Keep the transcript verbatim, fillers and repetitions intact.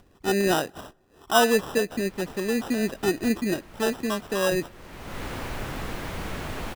and notes. I was searching for solutions on internet personal stories